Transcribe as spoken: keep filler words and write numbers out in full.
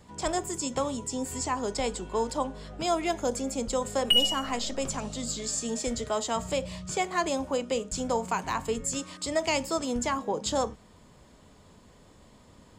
强调自己都已经私下和债主沟通，没有任何金钱纠纷，没想到还是被强制执行限制高消费。现在他连回北京都无法搭飞机，只能改坐廉价火车。